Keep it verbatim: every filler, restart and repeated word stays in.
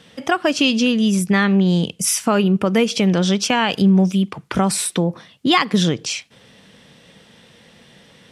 Trochę się dzieli z nami swoim podejściem do życia i mówi po prostu, jak żyć.